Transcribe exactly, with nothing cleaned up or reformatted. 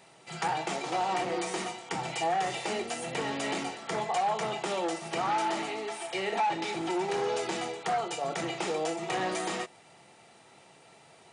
I had lies, I had it spinning from all of those lies. It had me fooled, a logical mess.